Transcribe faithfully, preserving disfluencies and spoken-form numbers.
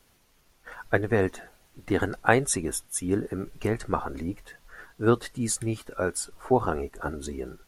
Eine Welt, deren einziges Ziel im Geldmachen liegt, wird dies nicht als vorrangig ansehen.